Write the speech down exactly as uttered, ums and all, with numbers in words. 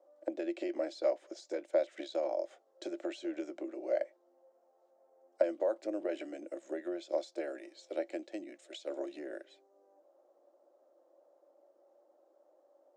and dedicate myself with steadfast resolve to the pursuit of the Buddha way. I embarked on a regimen of rigorous austerities that I continued for several years.